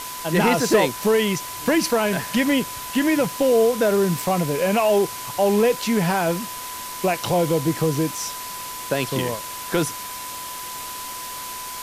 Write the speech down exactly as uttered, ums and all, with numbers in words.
And yeah, here's the thing. Freeze, freeze frame. give me, give me the four that are in front of it, and I'll, I'll let you have Black Clover because it's. Thank it's you. Because